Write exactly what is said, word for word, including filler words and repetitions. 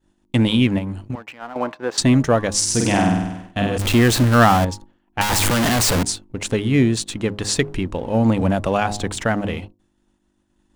In the evening, Morgiana went to the same druggist's again, and with tears in her eyes, asked for an essence which they used to give to sick people only when at the last extremity.